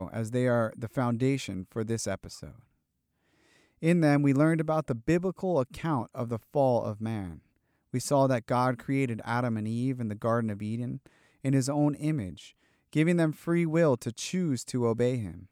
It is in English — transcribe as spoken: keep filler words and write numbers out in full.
as they are the foundation for this episode. In them, we learned about the biblical account of the fall of man. We saw that God created Adam and Eve in the Garden of Eden in his own image, giving them free will to choose to obey him.